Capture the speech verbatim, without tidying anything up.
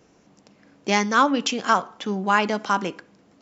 they are now reaching out to wider public